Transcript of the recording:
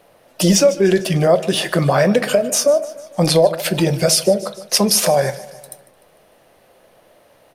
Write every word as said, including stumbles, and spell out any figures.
Dieser bildet die nördliche Gemeindegrenze und sorgt für die Entwässerung zum Thai.